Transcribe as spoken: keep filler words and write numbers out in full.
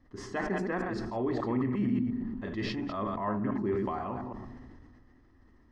The second step is always going to be addition of our nucleophile